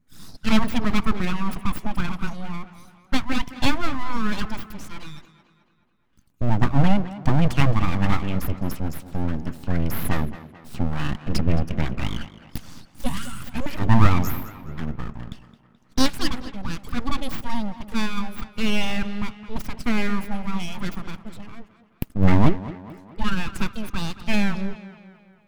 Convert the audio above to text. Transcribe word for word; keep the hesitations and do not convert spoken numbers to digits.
I don't feel like I'm around for some time of the year, but like every year I just consider it. Well, the only, the only time that I ever got music was for the first song for uh, Interview with the Vampire. Yeah, otherwise, I would have it. Actually, I don't do that. I'm going to be flying because um, Mister Charles will really ever for that. Really? Yeah, Chucky's back. Um,